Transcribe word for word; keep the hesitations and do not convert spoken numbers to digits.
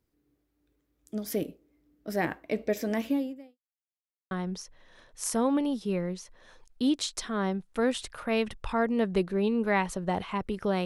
No sé. O sea, el personaje ahí de... Times, so many years, each time first craved pardon of the green grass of that happy glade.